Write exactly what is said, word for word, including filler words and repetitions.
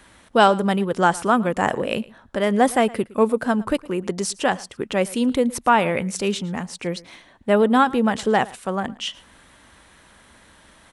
Well, the money would last longer that way, but unless I could overcome quickly the distrust which I seemed to inspire in station masters, there would not be much left for lunch.